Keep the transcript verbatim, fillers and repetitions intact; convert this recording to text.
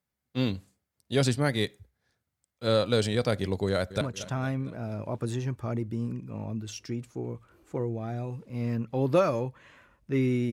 Mm. Joo, siis mäkin ö, löysin jotakin lukuja, että much time uh, opposition party being on the street for for a while, and although the